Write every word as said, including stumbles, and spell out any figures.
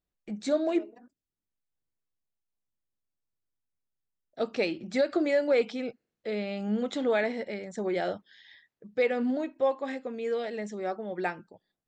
Yo muy, ok, yo he comido en Guayaquil en muchos lugares eh, encebollado, pero en muy pocos he comido el encebollado como blanco.